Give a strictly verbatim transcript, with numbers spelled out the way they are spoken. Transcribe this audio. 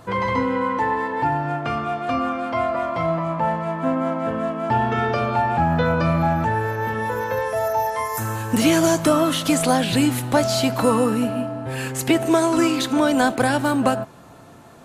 Две ладошки сложив под щекой, спит малыш мой на правом боку.